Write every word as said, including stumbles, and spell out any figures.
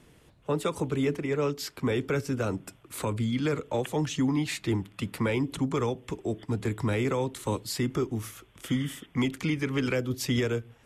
Hans-Jakob Rieder, ihr als Gemeindepräsident von Weiler, Anfang Juni stimmt die Gemeinde darüber ab, ob man den Gemeinderat von sieben auf fünf Mitglieder will reduzieren will.